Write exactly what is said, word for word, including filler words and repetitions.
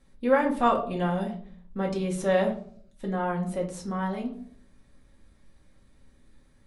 "Your own fault, you know, my dear sir," Fanarin said, smiling.